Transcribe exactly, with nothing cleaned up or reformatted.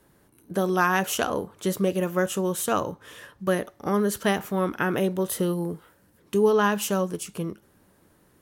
the live show, just make it a virtual show. But on this platform, I'm able to do a live show that you can